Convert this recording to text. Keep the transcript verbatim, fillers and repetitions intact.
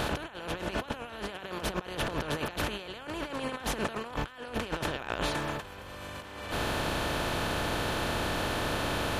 Temperatura a los veinticuatro grados llegaremos en varios puntos de Castilla y León y de mínimas en torno a los diez doce grados.